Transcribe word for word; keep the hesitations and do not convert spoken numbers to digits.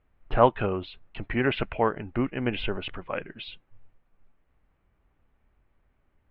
telcos, computer support and boot image service providers.